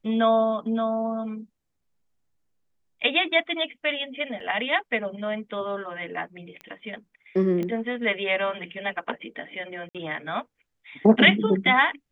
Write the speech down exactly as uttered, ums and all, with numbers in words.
no, no, ella ya tenía experiencia en el área, pero no en todo lo de la administración. Uh-huh. Entonces le dieron de que una capacitación de un día, ¿no? Resulta